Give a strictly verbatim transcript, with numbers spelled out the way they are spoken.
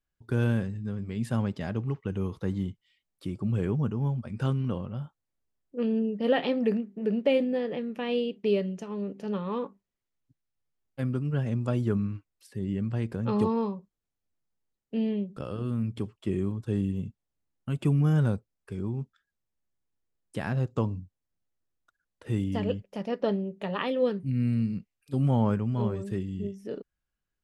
Ok, rồi miễn sao mày trả đúng lúc là được, tại vì chị cũng hiểu mà đúng không, bạn thân rồi đó. Ừ, thế là em đứng đứng tên ra, em vay tiền cho cho nó. Em đứng ra em vay giùm thì em vay cỡ Ồ. chục, Ừ. cỡ chục triệu thì nói chung á là kiểu trả theo tuần trả thì. trả theo tuần cả lãi luôn. ừm, Đúng rồi, đúng rồi Ồ, thì dự.